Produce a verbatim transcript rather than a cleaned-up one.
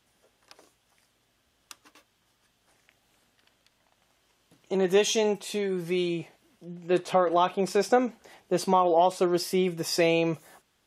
In addition to the, the turret locking system, this model also received the same